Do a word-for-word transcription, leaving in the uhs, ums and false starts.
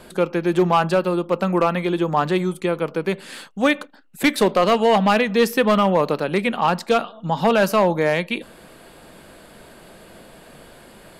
करते थे, जो मांझा था, जो पतंग उड़ाने के लिए जो मांझा यूज किया करते थे, वो एक फिक्स होता था, वो हमारे देश से बना हुआ होता था। लेकिन आज का माहौल ऐसा हो गया है कि